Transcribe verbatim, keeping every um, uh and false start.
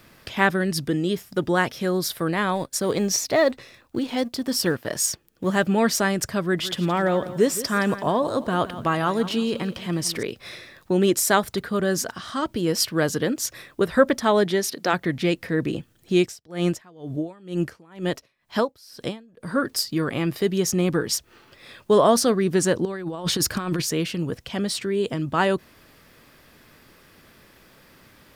caverns beneath the Black Hills for now, so instead, we head to the surface. We'll have more science coverage tomorrow, tomorrow this, this time, time all about, about biology and chemistry. We'll meet South Dakota's hoppiest residents with herpetologist Doctor Jake Kirby. He explains how a warming climate helps and hurts your amphibious neighbors. We'll also revisit Lori Walsh's conversation with chemistry and bio